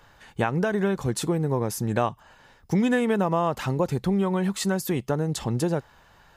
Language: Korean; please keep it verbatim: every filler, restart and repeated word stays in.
양다리를 걸치고 있는 것 같습니다. 국민의힘에 남아 당과 대통령을 혁신할 수 있다는 전제자